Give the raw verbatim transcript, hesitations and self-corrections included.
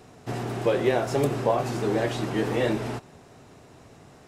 But yeah, some of the boxes that we actually get in